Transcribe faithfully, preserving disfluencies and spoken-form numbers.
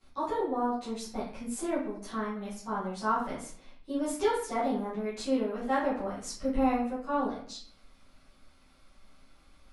Although Walter spent considerable time in his father's office, he was still studying under a tutor with other boys, preparing for college.